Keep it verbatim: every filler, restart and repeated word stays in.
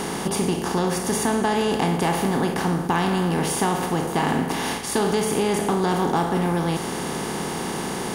to be close to somebody and definitely combining yourself with them. So this is a level up in a relationship.